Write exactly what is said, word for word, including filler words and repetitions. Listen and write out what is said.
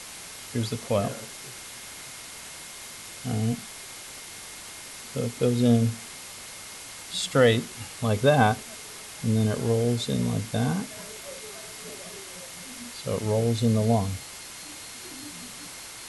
Here's the coil. Alright. So it goes in straight like that, and then it rolls in like that. So it rolls in the lung.